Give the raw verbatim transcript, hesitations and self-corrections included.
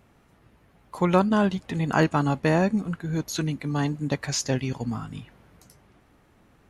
Colonna liegt in den Albaner Bergen und gehört zu den Gemeinden der Castelli Romani.